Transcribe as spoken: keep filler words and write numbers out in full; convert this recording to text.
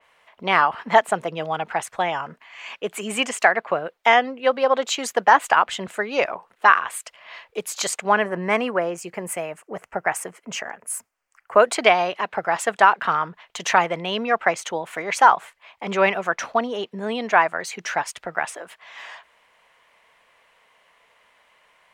Now, that's something you'll want to press play on. It's easy to start a quote, and you'll be able to choose the best option for you, fast. It's just one of the many ways you can save with Progressive Insurance. Quote today at progressive dot com to try the Name Your Price tool for yourself and join over twenty-eight million drivers who trust Progressive.